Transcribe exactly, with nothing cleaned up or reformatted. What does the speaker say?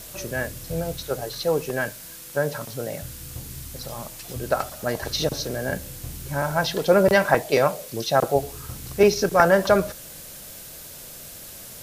주는 생명치도 다시 채워주는 그런 장소네요. 그래서 모두 다 많이 다치셨으면은 하시고 저는 그냥 갈게요. 무시하고 스페이스바는 점프